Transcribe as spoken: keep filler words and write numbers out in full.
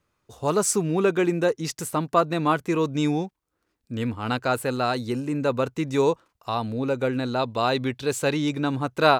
ಹೊಲಸು ಮೂಲಗಳಿಂದ ಇಷ್ಟ್ ಸಂಪಾದ್ನೆ ಮಾಡ್ತಿರೋದ್ ನೀವು? ನಿಮ್ ಹಣಕಾಸೆಲ್ಲ ಎಲ್ಲಿಂದ ಬರ್ತಿದ್ಯೋ ಆ ಮೂಲಗಳ್ನೆಲ್ಲ ಬಾಯ್ಬಿಟ್ರೆ ಸರಿ ಈಗ್ ನಮ್ಹತ್ರ.